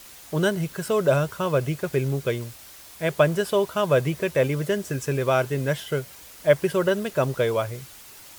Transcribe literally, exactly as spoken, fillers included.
उन्हनि हिक सौ ॾह खां वधीक फ़िल्मूं कयूं ऐं पंज सौ खां वधीक टेलीविज़न सिलसिलेवार जे नश्र एपिसोडनि में कमु कयो आहे।